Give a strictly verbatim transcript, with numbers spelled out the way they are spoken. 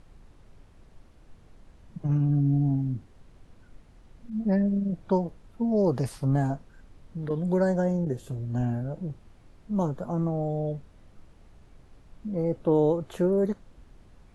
うーん。えーと、そうですね。どのぐらいがいいんでしょうね。まあ、あの、えーと、中